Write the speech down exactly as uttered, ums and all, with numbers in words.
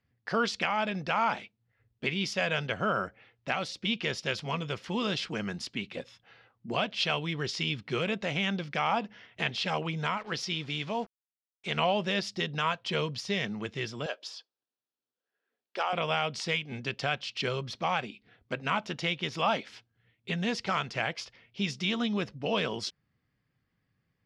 Curse God and die. But he said unto her, Thou speakest as one of the foolish women speaketh. What, shall we receive good at the hand of God, and shall we not receive evil? In all this did not Job sin with his lips. God allowed Satan to touch Job's body, but not to take his life. In this context, he's dealing with boils